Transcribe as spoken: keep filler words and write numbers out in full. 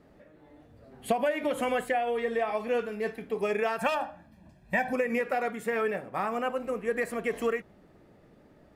सबैको समस्या हो, यसले अग्रज नेतृत्व गरिरहेछ। यहाँ कुनै नेता र विषय होइन, भावना पनि त हुन्छ। यो देशमा के चोरै